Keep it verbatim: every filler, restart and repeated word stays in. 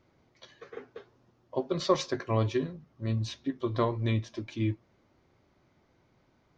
Open source technology means people don't need to keep